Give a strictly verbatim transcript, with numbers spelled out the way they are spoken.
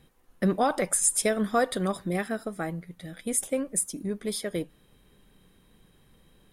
Im Ort existieren heute noch mehrere Weingüter, Riesling ist die übliche Rebsorte.